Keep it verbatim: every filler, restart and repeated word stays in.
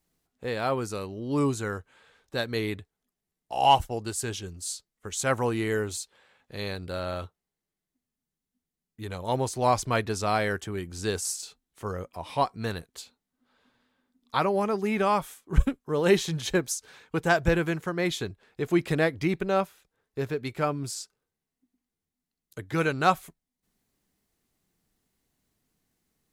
Hey, I was a loser that made awful decisions for several years and, uh, you know, almost lost my desire to exist for a, a hot minute. I don't want to lead off relationships with that bit of information. If we connect deep enough, if it becomes a good enough